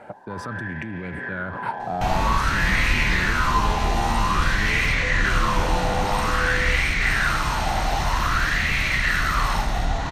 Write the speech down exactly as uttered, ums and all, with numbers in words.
uh, something to do with uh, uh, let's see.